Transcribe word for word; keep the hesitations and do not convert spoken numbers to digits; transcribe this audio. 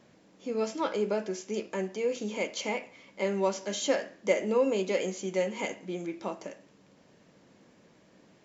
he was not able to sleep until he had checked and was assured that no major incident had been reported